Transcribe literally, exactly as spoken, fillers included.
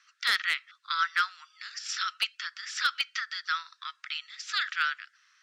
தர்றேன், ஆனா உன்னை சபித்தது சபித்ததுதான் அப்படின்னு சொல்றாரு.